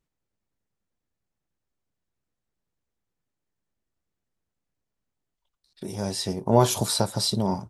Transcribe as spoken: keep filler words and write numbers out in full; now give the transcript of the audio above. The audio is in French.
Et ouais, c'est, moi, je trouve ça fascinant, hein.